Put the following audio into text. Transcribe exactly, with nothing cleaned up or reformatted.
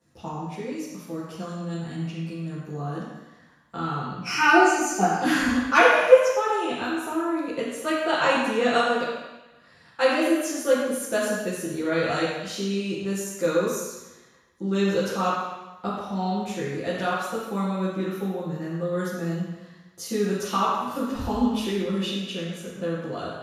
palm trees before killing them and drinking their blood. Um How is this funny? I think it's funny, I'm sorry. It's, like, the idea of, like I guess it's just, like, the specificity, right? Like, she this ghost lives atop a palm tree, adopts the form of a beautiful woman, and lures men to the top of the palm tree where she drinks their blood.